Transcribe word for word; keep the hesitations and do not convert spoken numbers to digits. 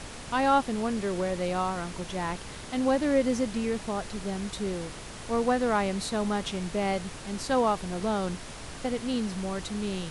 I often wonder where they are, Uncle Jack, and whether it is a dear thought to them, too, or whether I am so much in bed, and so often alone, that it means more to me.